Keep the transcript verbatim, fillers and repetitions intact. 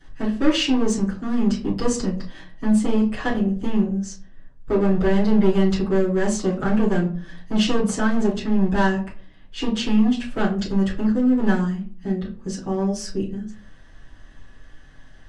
At first she was inclined to be distant and say cutting things, but when Brandon began to grow restive under them and showed signs of turning back, she changed front in the twinkling of an eye and was all sweetness.